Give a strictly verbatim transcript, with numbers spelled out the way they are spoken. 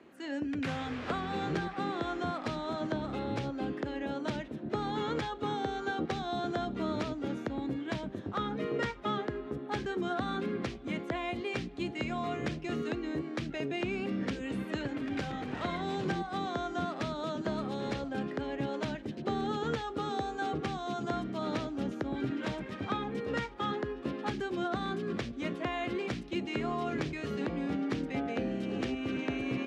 Ağla ağla ağla ağla karalar, bağla bağla bağla bağla, sonra an be an, adımı an, yeterli gidiyor gözünün bebeği hırsından. Ağla ağla ağla ağla karalar, bağla bağla bağla bağla, sonra an be an, adımı an, yeterli gidiyor gözünün bebeği.